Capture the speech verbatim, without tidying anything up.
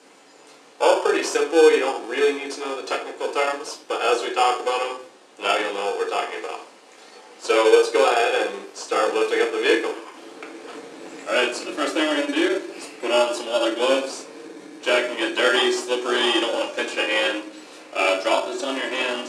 All pretty simple, you don't really need to know the technical terms, but as we talk about them, now you'll know what we're talking about. So let's go ahead and start lifting up the vehicle. Alright, so the first thing we're going to do is put on some leather gloves. Jack can get dirty, slippery, you don't want to pinch your hand. Uh, drop this on your hand,